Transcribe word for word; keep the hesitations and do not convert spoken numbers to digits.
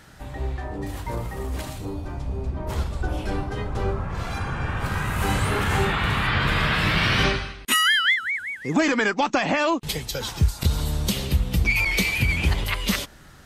Hey, wait a minute, what the hell? Can't touch this.